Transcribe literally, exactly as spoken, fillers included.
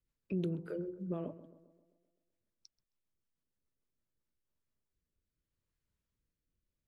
Donc, euh, voilà.